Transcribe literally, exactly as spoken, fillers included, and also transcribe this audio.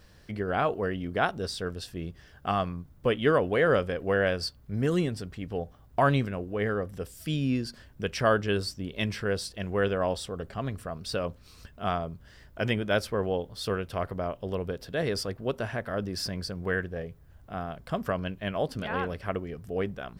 figure out where you got this service fee, um, but you're aware of it, whereas millions of people aren't even aware of the fees, the charges, the interest, and where they're all sort of coming from. So um, I think that's where we'll sort of talk about a little bit today is like, what the heck are these things and where do they uh, come from? And, and ultimately, yeah. like, how do we avoid them?